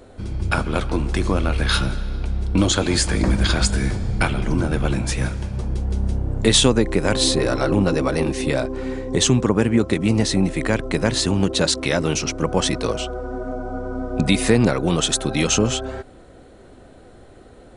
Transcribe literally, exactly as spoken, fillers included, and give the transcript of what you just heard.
Hablar contigo a la reja. No saliste y me dejaste a la Luna de Valencia. Eso de quedarse a la Luna de Valencia es un proverbio que viene a significar quedarse uno chasqueado en sus propósitos. Dicen algunos estudiosos